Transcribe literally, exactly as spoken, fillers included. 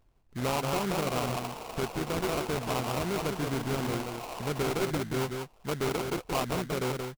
lockdown ਦੌਰਾਨ ਖੇਤੀਬਾੜੀ ਅਤੇ ਬਾਗਬਾਨੀ ਗਤੀਵਿਧੀਆਂ ਲਈ ਵਧੇਰੇ ਬੀਜੋ, ਵਧੇਰੇ ਉਤਪਾਦਨ ਕਰੋ